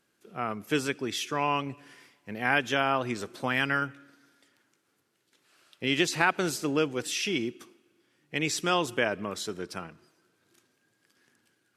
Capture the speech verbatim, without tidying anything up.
um, physically strong and agile. He's a planner. And he just happens to live with sheep, and he smells bad most of the time.